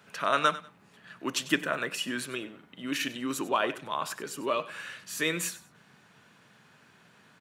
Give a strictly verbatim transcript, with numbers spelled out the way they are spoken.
ton, určitě ton, excuse me, you should use a white mask as well, since